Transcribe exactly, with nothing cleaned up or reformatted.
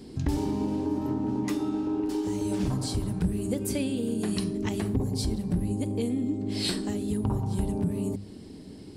tea. I want you to breathe it in. I want you to breathe.